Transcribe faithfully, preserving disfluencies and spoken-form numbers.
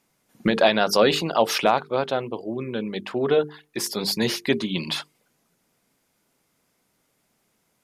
Mit einer solchen auf Schlagwörtern beruhenden Methode ist uns nicht gedient.